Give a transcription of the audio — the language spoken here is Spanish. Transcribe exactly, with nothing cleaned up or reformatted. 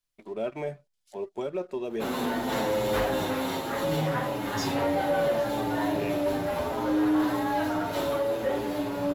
Aventurarme por Puebla todavía no. Sí.